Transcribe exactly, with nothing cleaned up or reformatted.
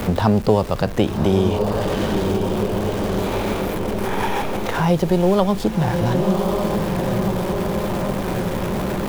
ทำตัวปกติดีใครจะไปรู้เราก็คิดแบบนั้น